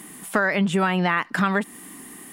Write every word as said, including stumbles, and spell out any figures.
for enjoying that conversation.